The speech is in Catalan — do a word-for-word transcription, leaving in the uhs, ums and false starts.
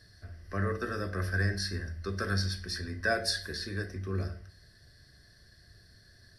Per ordre de preferència, totes les especialitats que siga titular.